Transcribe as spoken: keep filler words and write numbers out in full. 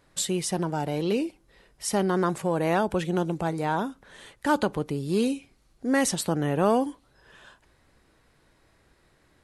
σε ένα βαρέλι, σε έναν αμφορέα όπως γινόταν παλιά, κάτω από τη γη, μέσα στο νερό.